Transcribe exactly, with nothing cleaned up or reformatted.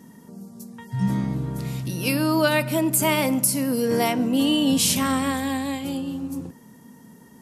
You were content to let me shine.